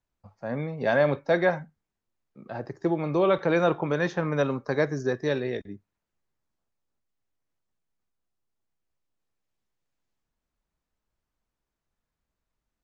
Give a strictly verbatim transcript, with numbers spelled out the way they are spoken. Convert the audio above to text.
فاهمني؟ يعني هي متجه هتكتبه من دول كلينر كومبينيشن من المنتجات الذاتيه اللي هي دي.